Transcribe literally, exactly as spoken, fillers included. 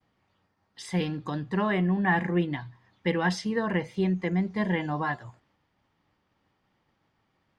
Se encontró en una ruina, pero ha sido recientemente renovado.